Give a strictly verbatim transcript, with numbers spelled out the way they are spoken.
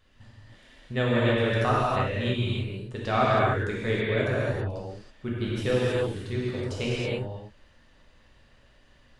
No one ever thought that Mimi, the daughter of the great Weatherhold, would be killed with the Duke of Table.